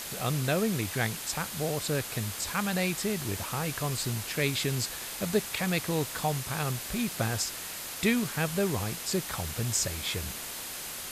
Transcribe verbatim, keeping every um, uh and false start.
unknowingly drank tap water contaminated with high concentrations of the chemical compound P FAS do have the right to compensation.